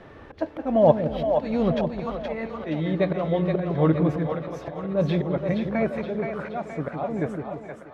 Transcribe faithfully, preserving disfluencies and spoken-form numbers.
ちゃったかもうというのちょっとって言いながら問題に取り組むそんな授業が展開されるクラスがあるんですか。